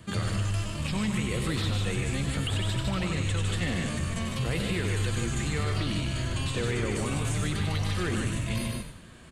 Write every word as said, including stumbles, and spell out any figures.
Join me every Sunday evening from six twenty until ten, right here at W P R B, Stereo one oh three point three in